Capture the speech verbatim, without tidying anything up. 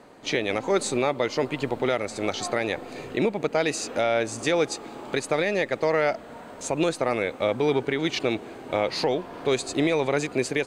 Находится на большом пике популярности в нашей стране. И мы попытались э, сделать представление, которое, с одной стороны, э, было бы привычным э, шоу, то есть имело выразительные средства